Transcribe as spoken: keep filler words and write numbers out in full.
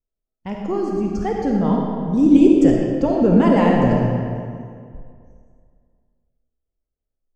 À cause du traitement, Lilith tombe malade.